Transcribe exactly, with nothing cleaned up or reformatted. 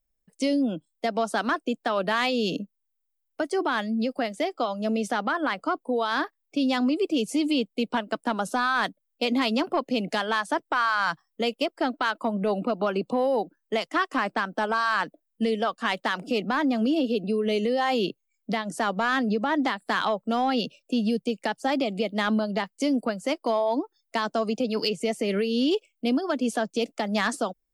จึงแต่บ่สามารถติดต่อได้ปัจจุบันอยู่แขวงเสกองยังมีชาวบ้านหลายครอบครัวที่ยังมีวิถีชีวิตติดพันกับธรรมชาติเห็นให้ยังพบเห็นการล่าสัตว์ป่าและเก็บเครื่องป่าของดงเพื่อบริโภคและค้าขายตามตลาดหรือหลอกขายตามเขตบ้านยังมีให้เห็นอยู่เรื่อยๆดังชาวบ้านอยู่บ้านดักตาออกน้อยที่อยู่ติดกับชายแดนเวียดนามเมืองดักจึงแขวงเสกองกล่าวต่อวิทยุเอเชียเสรีในเมื่อวันที่ยี่สิบเจ็ดกันยายน